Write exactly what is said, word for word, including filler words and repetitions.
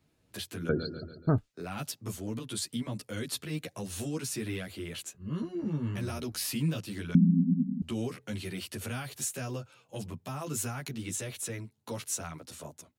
Het is te leuk. Huh. Laat bijvoorbeeld dus iemand uitspreken alvorens je reageert. Mm. En laat ook zien dat je geluisterd hebt door een gerichte vraag te stellen of bepaalde zaken die gezegd zijn kort samen te vatten.